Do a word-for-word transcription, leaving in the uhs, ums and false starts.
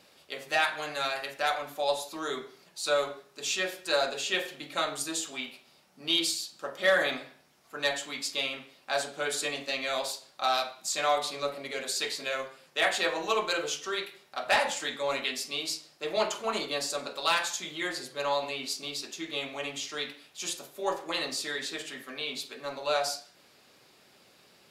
if that one uh, if that one falls through. So the shift uh, the shift becomes this week Nice preparing for next week's game as opposed to anything else. Uh, Saint Augustine looking to go to six and oh. They actually have a little bit of a streak, a bad streak going against Nice. They've won twenty against them, but the last two years has been all Nice. Nice, a two-game winning streak. It's just the fourth win in series history for Nice, but nonetheless,